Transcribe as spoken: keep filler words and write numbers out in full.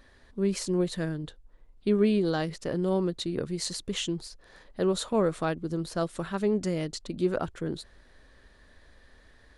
Reason returned. He realized the enormity of his suspicions, and was horrified with himself for having dared to give utterance